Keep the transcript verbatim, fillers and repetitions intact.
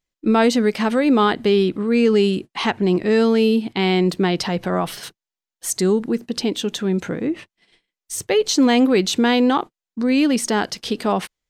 motor recovery might be really happening early and may taper off still with potential to improve. Speech and language may not really start to kick off